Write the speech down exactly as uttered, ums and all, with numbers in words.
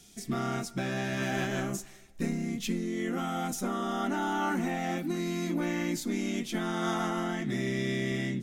Christmas bells, they cheer us on our heavenly way, sweet chiming.